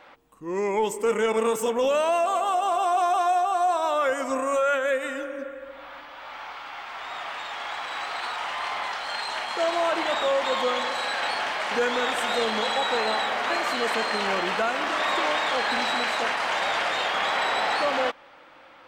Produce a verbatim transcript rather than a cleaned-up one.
Coast the rivers of light rain. Domo arigatou gozaimasu. デンマルスゾーンのオペは天使の作品より弾力をお送りしました。どうも。